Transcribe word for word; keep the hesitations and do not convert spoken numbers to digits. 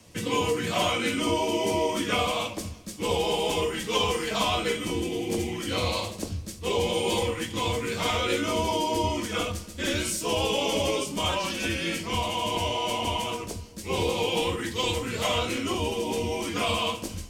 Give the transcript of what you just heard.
Glory, hallelujah. Glory, glory, hallelujah. Glory, glory, hallelujah. His soul's marching on. Glory, glory, hallelujah.